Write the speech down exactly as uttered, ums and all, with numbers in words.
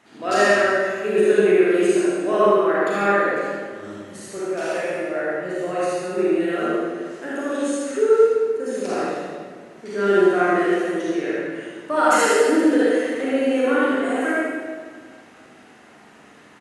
Whatever, he was going to be released at Walmart, Target. His foot got everywhere, his voice booming, you know. I thought, just poof, this is right. He's not an environmental engineer. But, I mean, the amount of effort